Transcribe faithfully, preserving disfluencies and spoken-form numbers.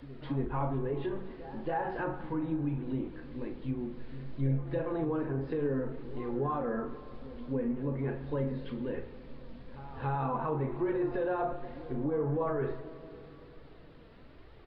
to the population, that's a pretty weak link. Like you, you definitely want to consider you know, water when looking at places to live. How how the grid is set up, where water is